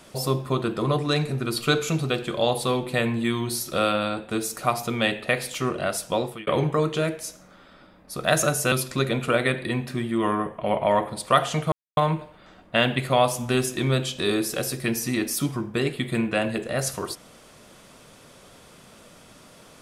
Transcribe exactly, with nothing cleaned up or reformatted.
Also put a donut link in the description so that you also can use uh, this custom-made texture as well for your own projects. So as I said, just click and drag it into your our, our construction comp, and because this image is, as you can see, it's super big, you can then hit S for